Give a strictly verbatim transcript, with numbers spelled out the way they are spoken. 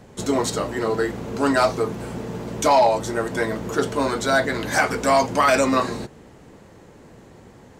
doing stuff. You know, they bring out the dogs and everything, and Chris put on a jacket and have the dog bite him. And I'm,